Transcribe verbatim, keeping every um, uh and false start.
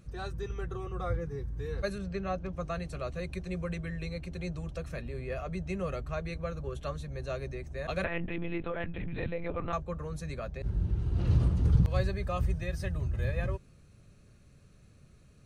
आज दिन में ड्रोन उड़ा के देखते हैं। उस दिन रात में पता नहीं चला था कितनी बड़ी बिल्डिंग है, कितनी दूर तक फैली हुई है। अभी दिन हो रखा, अभी एक बार तो घोस्ट टाउनशिप में जाके देखते हैं, अगर एंट्री मिली तो एंट्री ले लेंगे, वरना आपको ड्रोन से दिखाते हैं। तो गाइस अभी काफी देर से ढूंढ रहे हैं यार।